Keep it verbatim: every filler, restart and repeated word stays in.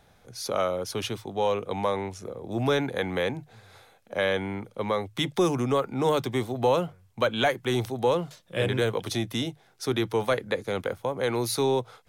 uh, social football amongst uh, women and men, and among people who do not know how to play football but like playing football and, and they don't have opportunity, so they provide that kind of platform. And also